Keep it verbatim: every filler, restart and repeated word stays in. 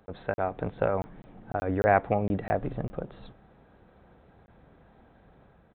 set up, and so uh, your app won't need to have these inputs.